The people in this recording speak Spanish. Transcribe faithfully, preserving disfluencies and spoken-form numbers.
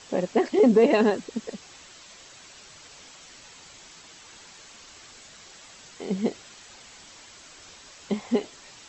Fuertemente llamativo.